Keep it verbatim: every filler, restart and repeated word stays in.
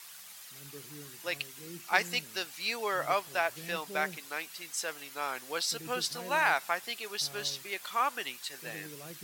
Like, I think the viewer of that film back in nineteen seventy-nine was supposed to laugh. I think it was supposed to be a comedy to them.